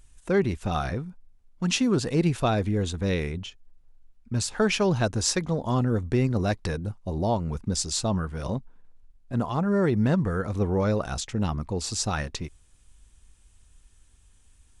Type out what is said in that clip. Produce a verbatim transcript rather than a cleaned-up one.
thirty-five. When she was eighty-five years of age, Miss Herschel had the signal honor of being elected, along with Missus Somerville, an honorary member of the Royal Astronomical Society.